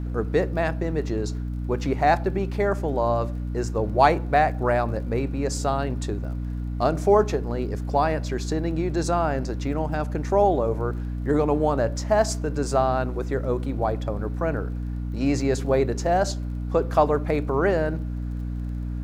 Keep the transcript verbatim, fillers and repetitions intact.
or bitmap images, what you have to be careful of is the white background that may be assigned to them. Unfortunately, if clients are sending you designs that you don't have control over, you're going to want to test the design with your Oki white toner printer. The easiest way to test, put color paper in,